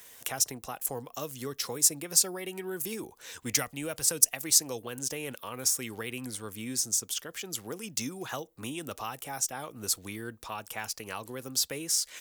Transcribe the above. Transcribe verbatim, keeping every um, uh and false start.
casting platform of your choice and give us a rating and review. We drop new episodes every single Wednesday, and honestly, ratings, reviews, and subscriptions really do help me and the podcast out in this weird podcasting algorithm space.